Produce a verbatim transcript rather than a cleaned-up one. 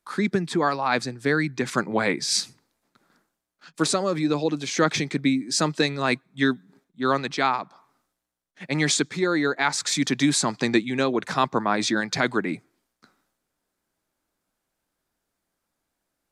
creep into our lives in very different ways. For some of you, the hold of destruction could be something like you're, you're on the job and your superior asks you to do something that you know would compromise your integrity.